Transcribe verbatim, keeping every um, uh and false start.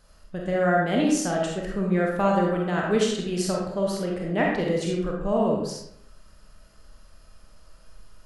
But there are many such with whom your father would not wish to be so closely connected as you propose.